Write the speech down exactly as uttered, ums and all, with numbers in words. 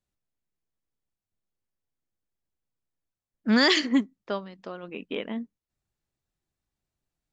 Tome todo lo que quiera.